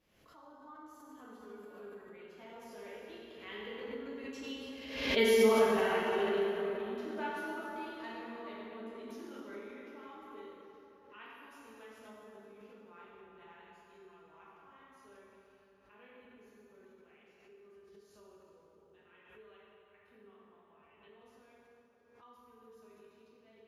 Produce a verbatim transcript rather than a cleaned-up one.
It's not a bad idea if you're into that sort of thing. I don't know everyone's into the rodeo charms, but I foresee myself in the future buying more bags in my lifetime. So I don't think this will go to waste because it's just so adorable, and I feel like I cannot not buy it. And also, I was feeling so itchy today